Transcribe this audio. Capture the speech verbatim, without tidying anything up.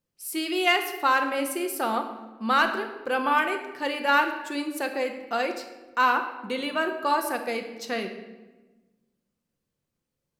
C V S pharmacy सँ मात्र प्रमाणित खरीदार चुनि सकैत अछि आ डिलीवर कऽ सकैत छै।